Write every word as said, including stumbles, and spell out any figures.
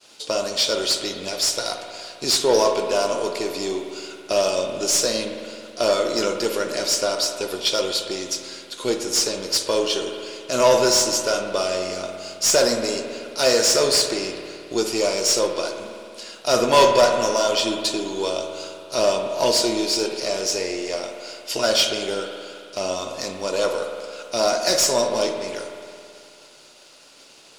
Responding shutter speed and f-stop. You scroll up and down, it will give you uh, the same, uh, you know, different f-stops, different shutter speeds to equate to the same exposure. And all this is done by uh, setting the I S O speed with the I S O button. Uh, the mode button allows you to uh, um, also use it as a uh, flash meter uh, and whatever. Uh, excellent light meter.